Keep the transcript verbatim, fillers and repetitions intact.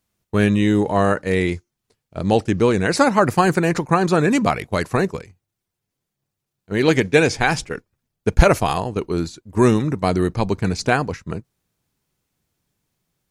when you are a, a multi-billionaire. It's not hard to find financial crimes on anybody, quite frankly. I mean, look at Dennis Hastert, the pedophile that was groomed by the Republican establishment.